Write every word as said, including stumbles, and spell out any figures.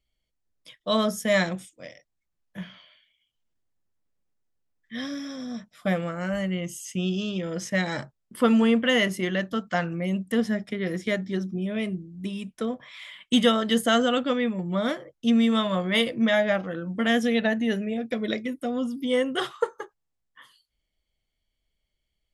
O sea, fue, fue madre, sí, o sea, fue muy impredecible totalmente, o sea, que yo decía, Dios mío, bendito. Y yo, yo estaba solo con mi mamá y mi mamá me, me agarró el brazo y era, Dios mío, Camila, ¿qué estamos viendo?